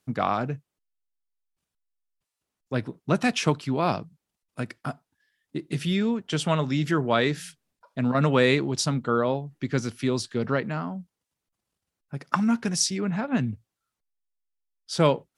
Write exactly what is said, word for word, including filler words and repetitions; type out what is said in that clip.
God, like, let that choke you up. Like, uh, if you just want to leave your wife and run away with some girl because it feels good right now, like, I'm not going to see you in heaven. So